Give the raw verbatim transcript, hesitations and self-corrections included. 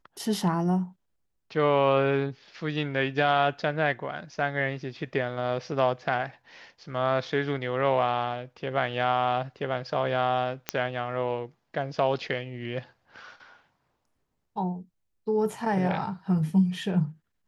吃啥了？就附近的一家川菜馆，三个人一起去点了四道菜，什么水煮牛肉啊、铁板鸭、铁板烧鸭、孜然羊肉、干烧全鱼。哦，多菜对，呀，很丰盛。